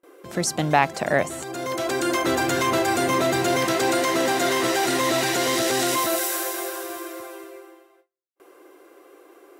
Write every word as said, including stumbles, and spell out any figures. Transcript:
for Spin Back to Earth.